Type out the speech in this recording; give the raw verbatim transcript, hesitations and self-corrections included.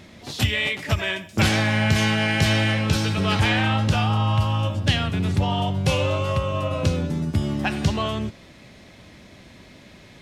She ain't coming back. Listen to the hound dogs down in the swamp. That's my